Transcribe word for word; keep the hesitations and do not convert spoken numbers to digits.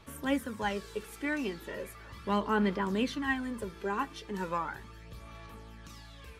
slice-of-life experiences while on the Dalmatian islands of Brač and Hvar.